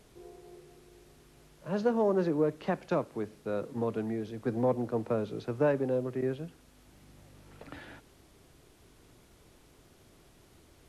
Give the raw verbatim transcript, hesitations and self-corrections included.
Has the horn, as it were, kept up with uh, modern music, with modern composers? Have they been able to use it?